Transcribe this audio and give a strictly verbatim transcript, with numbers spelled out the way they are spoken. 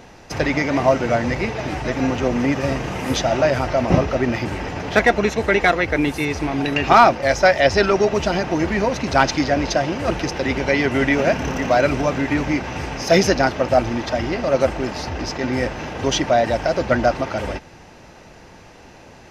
इस तरीके के माहौल बिगाड़ने की, लेकिन मुझे उम्मीद है इंशाल्लाह यहाँ का माहौल कभी नहीं बिगड़ेगा। सर, क्या पुलिस को कड़ी कार्रवाई करनी चाहिए इस मामले में? हाँ, ऐसा ऐसे लोगों को चाहे कोई भी हो उसकी जांच की जानी चाहिए, और किस तरीके का ये वीडियो है, क्योंकि वायरल हुआ वीडियो की सही से जांच पड़ताल होनी चाहिए, और अगर कोई इसके लिए दोषी पाया जाता है तो दंडात्मक कार्रवाई।